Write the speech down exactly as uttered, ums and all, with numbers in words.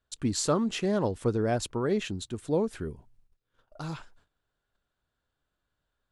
be some channel for their aspirations to flow through. Ah.